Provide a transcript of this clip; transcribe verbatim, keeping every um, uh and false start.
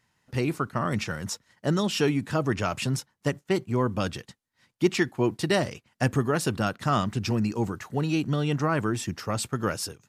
Pay for car insurance, and they'll show you coverage options that fit your budget. Get your quote today at Progressive dot com to join the over twenty-eight million drivers who trust Progressive.